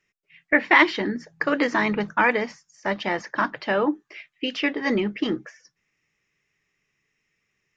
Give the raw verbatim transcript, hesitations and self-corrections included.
Her fashions, co-designed with artists such as Cocteau, featured the new pinks.